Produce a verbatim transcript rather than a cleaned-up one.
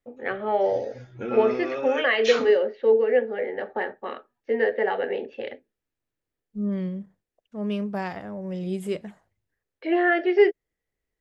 然后我是从呃，来都没有说过任何人的坏话，真的在老板面前。嗯，我明白，我们理解。对啊，就是